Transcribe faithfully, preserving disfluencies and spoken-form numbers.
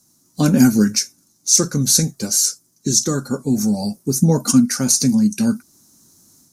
On average, Circumcinctus is darker overall with more contrastingly dark.